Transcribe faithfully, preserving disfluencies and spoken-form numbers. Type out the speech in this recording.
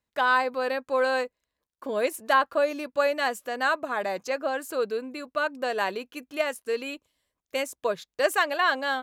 काय बरें पळय, खंयच दाखय लिपय नासतना भाड्याचें घर सोदून दिवपाक दलाली कितली आसतली तें स्पश्ट सांगलां हांगां.